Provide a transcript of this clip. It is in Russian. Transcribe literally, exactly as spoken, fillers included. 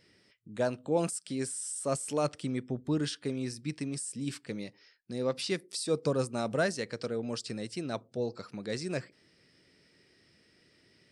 гонконгские со сладкими пупырышками и взбитыми сливками, ну и вообще все то разнообразие, которое вы можете найти на полках в магазинах.